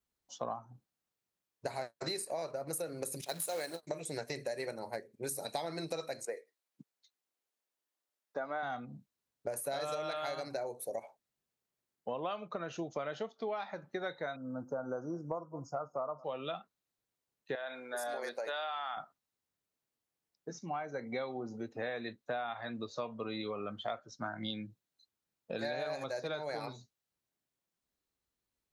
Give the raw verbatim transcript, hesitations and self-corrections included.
بصراحه. ده حديث اه ده مثلا، بس مش حديث قوي يعني، بقاله سنتين تقريبا او حاجه، لسه اتعمل منه ثلاث اجزاء. تمام. بس عايز اقول لك حاجه جامده قوي بصراحه. والله ممكن اشوف. انا شفت واحد كده كان كان لذيذ برضه، مش عارف تعرفه ولا لا. كان اسمه بتاع طيب؟ اسمه عايز اتجوز بيتهيألي، بتاع هند صبري ولا مش عارف اسمها مين، اللي هي ممثله تونس.